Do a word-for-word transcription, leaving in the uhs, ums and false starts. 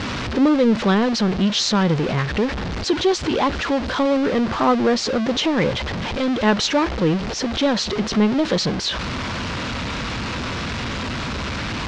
The moving flags on each side of the actor suggest the actual color and progress of the chariot, and abstractly suggest its magnificence.